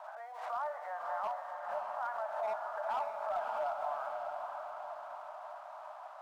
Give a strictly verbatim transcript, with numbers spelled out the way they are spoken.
inside again now. This time I fall to the outside of that arm.